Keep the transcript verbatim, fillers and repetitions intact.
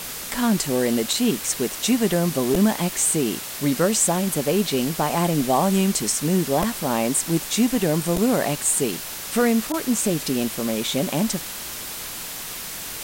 Contour in the cheeks with Juvederm Voluma X C. Reverse signs of aging by adding volume to smooth laugh lines with Juvederm Volure X C. For important safety information and to